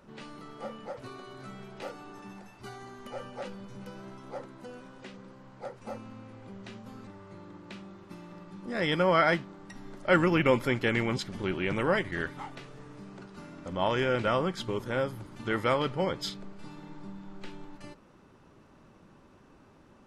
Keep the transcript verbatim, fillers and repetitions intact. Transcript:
Yeah, you know, I I really don't think anyone's completely in the right here. Amalia and Alex both have their valid points.